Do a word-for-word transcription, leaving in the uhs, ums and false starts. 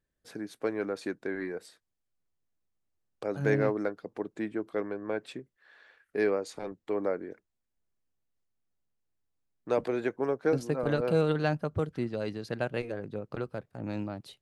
Serie española, Siete Vidas. Paz Vega, Ah, Blanca Portillo, Carmen Machi, Eva Santolaria. No, pero yo creo que, usted no, coloque Blanca Portillo, ahí yo se la regalo, yo voy a colocar Carmen Machi.